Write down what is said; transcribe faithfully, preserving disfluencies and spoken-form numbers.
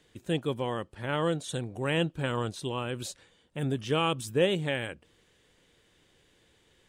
We think of our parents' and grandparents' lives and the jobs they had.